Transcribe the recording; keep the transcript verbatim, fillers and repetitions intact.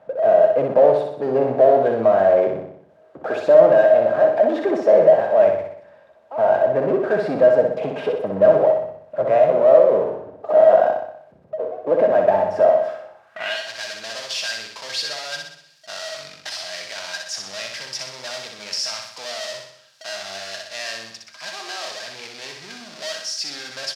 uh, embold, emboldened my persona, and I, I'm just going to say that, like, uh, the new Percy doesn't take shit from no one, okay? Whoa. Uh, look at my bad self. I got a metal shiny corset on. Um, I got some lanterns hanging down, giving me a soft glow. Uh, and I don't know. I mean, who wants to mess